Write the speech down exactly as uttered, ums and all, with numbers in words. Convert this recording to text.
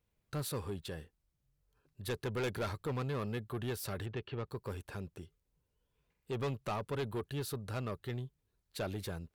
ହତାଶ ହୋଇଯାଏ ଯେତେବେଳେ ଗ୍ରାହକମାନେ ଅନେକ ଗୁଡ଼ିଏ ଶାଢ଼ୀ ଦେଖିବାକୁ କହିଥାନ୍ତି ଏବଂ ତାପରେ ଗୋଟିଏ ସୁଦ୍ଧା ନ କିଣି ଚାଲିଯାଆନ୍ତି।